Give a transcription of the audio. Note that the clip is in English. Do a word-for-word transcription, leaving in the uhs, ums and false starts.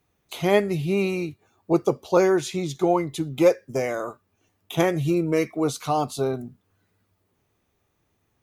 can he, with the players he's going to get there, can he make Wisconsin